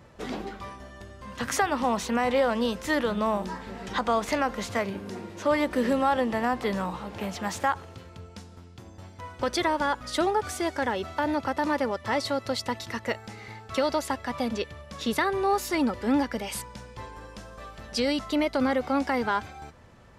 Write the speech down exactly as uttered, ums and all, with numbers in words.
たくさんの本をしまえるように通路の幅を狭くしたり、そういう工夫もあるんだなというのを発見しました。こちらは小学生から一般の方までを対象とした企画、郷土作家展示飛山農水の文学です。じゅういっきめとなる今回は